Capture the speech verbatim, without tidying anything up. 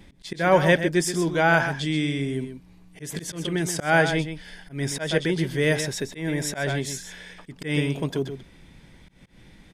tirar o rap desse lugar de restrição de mensagem. A mensagem é bem diversa, você tem mensagens que tem conteúdo